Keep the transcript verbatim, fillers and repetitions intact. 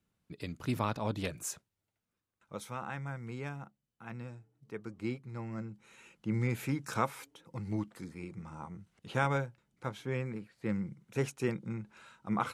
in Privataudienz. Es war einmal mehr eine der Begegnungen, die mir viel Kraft und Mut gegeben haben. Ich habe Papst Benedikt dem sechzehnten am